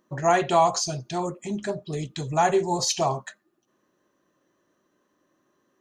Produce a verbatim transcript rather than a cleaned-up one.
dry docks and towed incomplete to Vladivostok.